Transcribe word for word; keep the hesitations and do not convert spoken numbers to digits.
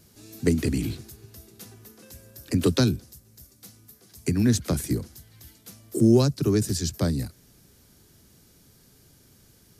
veinte mil. En total, en un espacio cuatro veces España,